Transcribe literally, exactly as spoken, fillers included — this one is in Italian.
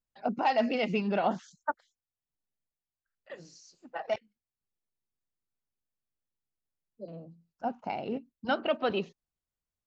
E poi alla fine si ingrossa. Vabbè. Mm, ok, non troppo difficile.